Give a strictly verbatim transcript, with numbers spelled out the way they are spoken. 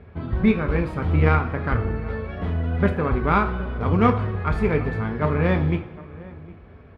bigarren zatia dakargu. Beste bari ba, lagunok, hasi gaitezen gaur ere mik